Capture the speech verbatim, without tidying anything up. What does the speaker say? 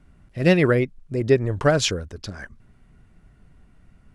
At any rate, they didn't impress her at the time.